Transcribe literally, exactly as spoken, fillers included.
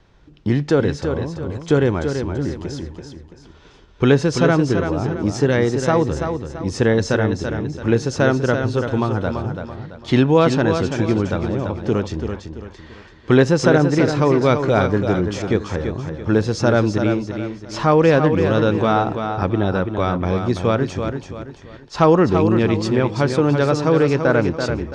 일 절에서 육 절의 말씀을 읽겠습니다. 블레셋 사람들과 이스라엘이 싸우더니 이스라엘 사람들은 블레셋 사람들 앞에서 도망하다가 길보아 산에서 죽임을 당하여 엎드러지니 블레셋 사람들이 사울과 그 아들들을 추격하여 블레셋 사람들이 사울의 아들 요나단과 아비나답과 말기수아를 죽이고 사울을 맹렬히 치며 활 쏘는 자가 사울에게 따라 미치니